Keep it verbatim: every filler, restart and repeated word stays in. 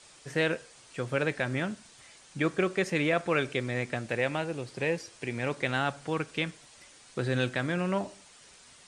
Ser chofer de camión. Yo creo que sería por el que me decantaría más de los tres. Primero que nada porque pues en el camión uno